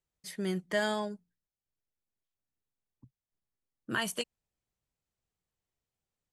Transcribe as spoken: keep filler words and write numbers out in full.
pimentão, mas tem